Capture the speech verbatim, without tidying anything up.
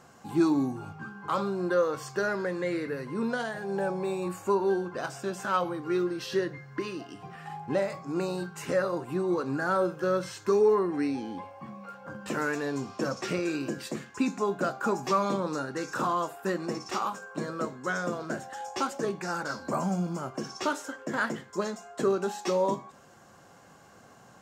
You, I'm the exterminator, you nothing to me, fool. That's just how it really should be. Let me tell you another story. I'm turning the page. People got corona, they coughing, they talking around us. Plus they got aroma. Plus I went to the store.